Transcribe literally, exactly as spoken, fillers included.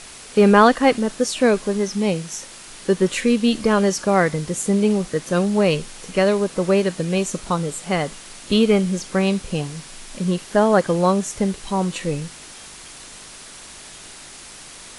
The Amalekite met the stroke with his mace, but the tree beat down his guard, and descending with its own weight, together with the weight of the mace upon his head, beat in his brain pan, and he fell like a long-stemmed palm tree.